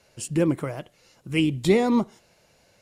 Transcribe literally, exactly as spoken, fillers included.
Democrat, the Dem